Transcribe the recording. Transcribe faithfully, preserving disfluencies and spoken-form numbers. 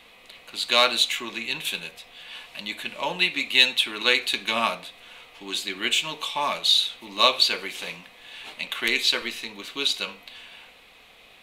because God is truly infinite. And you can only begin to relate to God, who is the original cause, who loves everything and creates everything with wisdom,